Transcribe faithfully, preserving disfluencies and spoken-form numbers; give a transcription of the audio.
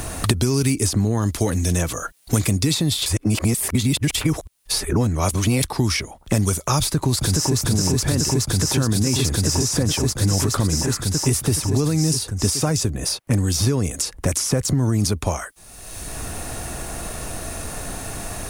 Debility is more important than ever. When conditions crucial, and with obstacles consistent determination is essential in overcoming them. It's this willingness, decisiveness, and resilience that sets Marines apart.